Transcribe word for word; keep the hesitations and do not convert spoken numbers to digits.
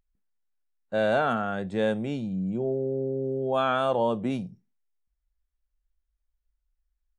أعجمي وعربي